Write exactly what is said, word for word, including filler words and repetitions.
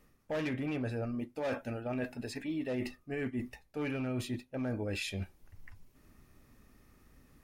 Paljud inimesed on meid toetanud, annetades riideid, mööblit, toidunõusid ja mänguasju.